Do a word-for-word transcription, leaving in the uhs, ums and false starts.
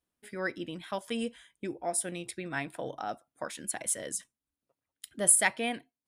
if you are eating healthy, you also need to be mindful of portion sizes. The second